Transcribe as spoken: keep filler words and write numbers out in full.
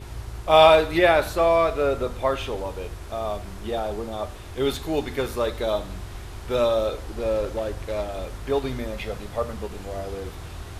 Uh, yeah, I saw the the partial of it. Um, yeah, I went out. It was cool because like um, the the like uh, building manager of the apartment building where I live,